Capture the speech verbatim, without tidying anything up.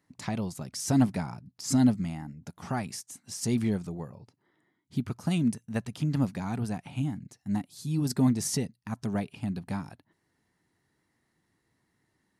titles like Son of God, Son of Man, the Christ, the Savior of the world. He proclaimed that the kingdom of God was at hand and that he was going to sit at the right hand of God.